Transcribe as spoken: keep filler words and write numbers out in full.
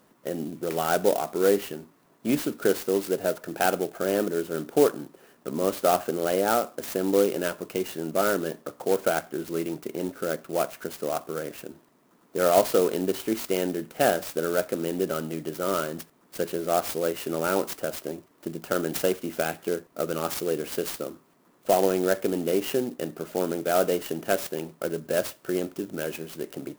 and reliable operation. Use of crystals that have compatible parameters are important, but most often layout, assembly, and application environment are core factors leading to incorrect watch crystal operation. There are also industry standard tests that are recommended on new designs, such as oscillation allowance testing, to determine safety factor of an oscillator system. Following recommendation and performing validation testing are the best preemptive measures that can be